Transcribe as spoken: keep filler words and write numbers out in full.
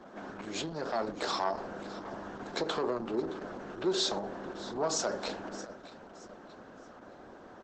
du Général Gras, quatre-vingt-deux deux cents Moissac.